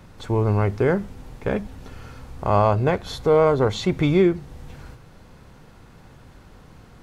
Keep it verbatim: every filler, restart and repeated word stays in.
Two of them right there. Okay. Uh, next uh, is our C P U.